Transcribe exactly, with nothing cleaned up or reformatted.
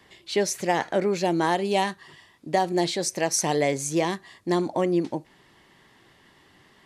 Siostra Róża Maria, dawna siostra Salezja, nam o nim opowiedziała.